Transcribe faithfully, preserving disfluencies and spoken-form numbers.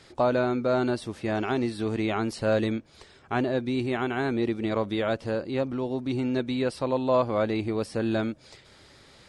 قال أنبانا سفيان عن الزهري عن سالم عن أبيه عن عامر بن ربيعة يبلغ به النبي صلى الله عليه وسلم